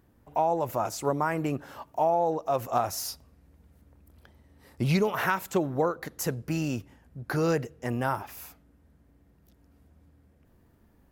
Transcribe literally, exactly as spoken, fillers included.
all of us, reminding all of us, you don't have to work to be good enough.